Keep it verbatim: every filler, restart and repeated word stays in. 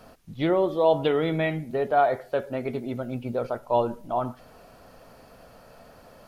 Zeros of the Riemann zeta except negative even integers are called non-trivial.